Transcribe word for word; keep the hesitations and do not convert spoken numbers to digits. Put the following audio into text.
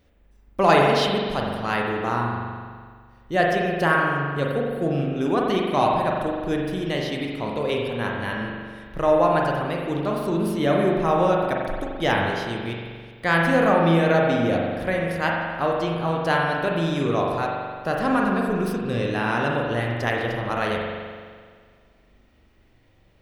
ปล่อยให้ชีวิตผ่อนคลายดูบ้างอย่าจริงจังอย่าควบคุมหรือว่าตีกรอบให้กับทุกพื้นที่ในชีวิตของตัวเองขนาดนั้นเพราะว่ามันจะทำให้คุณต้องสูญเสียวิวพาวเวอร์กับทุกๆอย่างในชีวิตการที่เรามีระเบียบเคร่งครัดเอาจริงเอาจังมันก็ดีอยู่หรอกครับแต่ถ้ามันทำให้คุณรู้สึกเหนื่อยล้าและหมดแรงใจจะทำอะไรอย่าง